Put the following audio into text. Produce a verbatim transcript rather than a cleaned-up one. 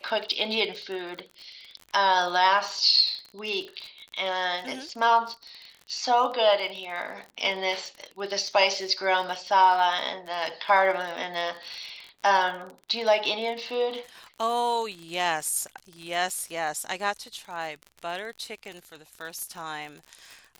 cooked Indian food uh, last week, and mm-hmm. it smelled so good in here. In this, with the spices, garam masala, and the cardamom, and the. Um, do you like Indian food? Oh yes, yes, yes. I got to try butter chicken for the first time